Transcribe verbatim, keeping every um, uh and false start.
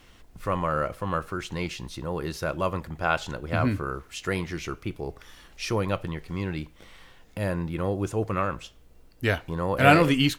from our from our First Nations, you know, is that love and compassion that we have mm-hmm. for strangers or people showing up in your community, and you know, with open arms. Yeah, you know, and, and I know the East